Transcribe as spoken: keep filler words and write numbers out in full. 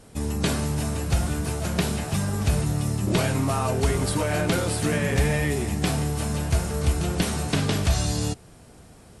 When my wings went astray.